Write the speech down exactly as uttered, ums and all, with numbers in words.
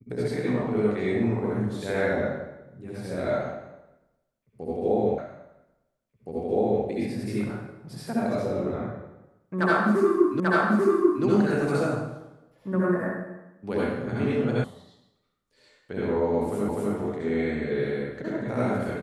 Entonces queremos pero que uno, por ejemplo, se haga, ya sea popó, popó, pis encima. No sé si te ha pasado alguna vez. No, no, nunca te ha pasado. Nunca. Bueno, a mí no me pasó. Pero fue, fue porque creo que estaba enfermo.